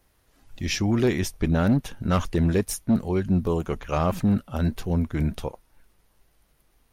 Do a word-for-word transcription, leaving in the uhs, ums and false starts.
Die Schule ist benannt nach dem letzten Oldenburger Grafen Anton Günther.